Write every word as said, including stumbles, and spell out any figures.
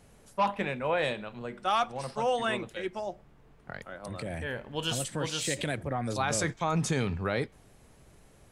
fucking annoying. I'm like, stop trolling, people. people. All right. All right, hold okay. on. Here, we'll just. How much more we'll just... shit can I put on this Classic boat? pontoon, right?